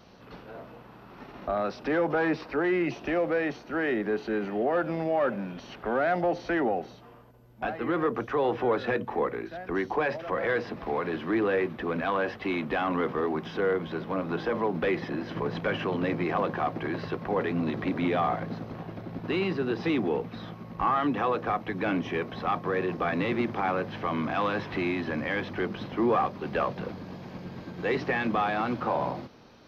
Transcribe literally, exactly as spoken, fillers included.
Uh, steel base three, steel base three. This is Warden Warden, scramble Seawolves. At the River Patrol Force headquarters, the request for air support is relayed to an L S T downriver, which serves as one of the several bases for special Navy helicopters supporting the P B Rs. These are the Seawolves, armed helicopter gunships operated by Navy pilots from L S Ts and airstrips throughout the Delta. They stand by on call